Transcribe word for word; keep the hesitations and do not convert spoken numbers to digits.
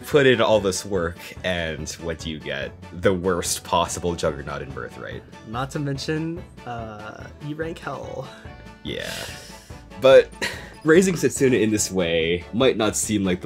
put in all this work, and what do you get? The worst possible Juggernaut in Birthright. Not to mention, uh, E rank hell. Yeah. But raising Setsuna in this way might not seem like